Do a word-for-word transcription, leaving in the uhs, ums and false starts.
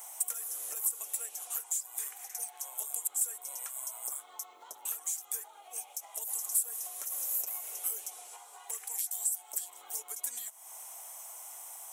Blijf ze maar klein, halb steek, und wat ook zij. Halb steek, und wat ook zij. Hey, Bahnhofstraße wie Robert De Niro.